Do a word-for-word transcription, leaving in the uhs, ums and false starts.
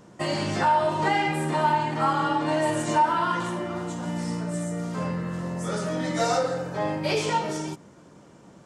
Ich aufwächst mein armes Schatz. Hörst du die Geige? Ich hör mich nicht.